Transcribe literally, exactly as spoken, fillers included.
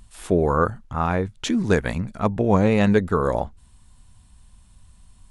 four. I've two living, a boy and a girl.